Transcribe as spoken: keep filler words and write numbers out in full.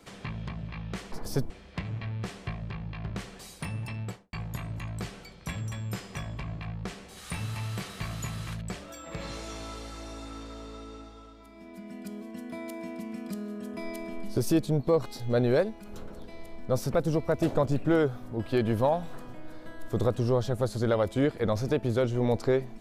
C'est... Ceci est une porte manuelle. Non, c'est pas toujours pratique quand il pleut ou qu'il y a du vent. Il faudra toujours à chaque fois sortir de la voiture. Et dans cet épisode, je vais vous montrer